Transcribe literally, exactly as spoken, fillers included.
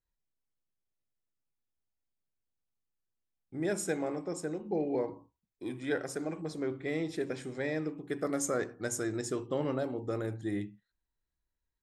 Minha semana tá sendo boa. O dia, a semana começou meio quente, aí tá chovendo, porque tá nessa, nessa, nesse outono, né? Mudando entre